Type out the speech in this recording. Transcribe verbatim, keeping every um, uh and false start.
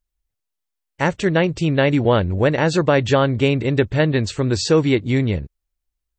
After nineteen ninety-one, when Azerbaijan gained independence from the Soviet Union,